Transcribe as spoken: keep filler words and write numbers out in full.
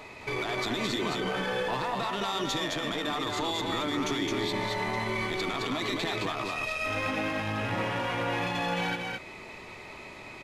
That's an easy one. Or how about an armchair made out of four growing trees? It's enough to make a cat laugh.